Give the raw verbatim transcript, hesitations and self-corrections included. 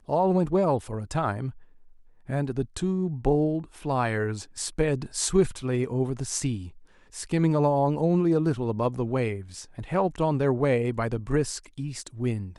All went well for a time, and the two bold flyers sped swiftly over the sea, skimming along only a little above the waves, and helped on their way by the brisk east wind.